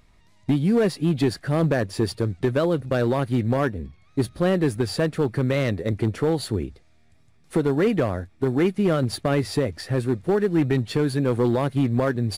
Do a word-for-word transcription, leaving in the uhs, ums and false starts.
The U S Aegis Combat System, developed by Lockheed Martin, is planned as the central command and control suite. For the radar, the Raytheon Spy six has reportedly been chosen over Lockheed Martin's